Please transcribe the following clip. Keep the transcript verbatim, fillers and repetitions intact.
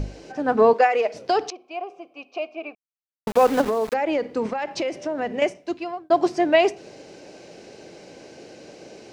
на България. сто четиридесет и четири свободна България, това честваме днес. Тук има много семейства.